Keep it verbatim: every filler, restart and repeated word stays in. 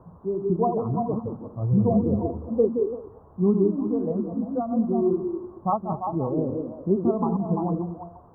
기부하지 않았었어요. 이동돼요. 근데 요즘 이제 렌티스라는 그 사업자에 데이터를 많이 제공해요.